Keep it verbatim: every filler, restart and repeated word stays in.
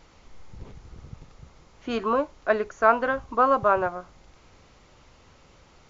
фильмы александра балабанова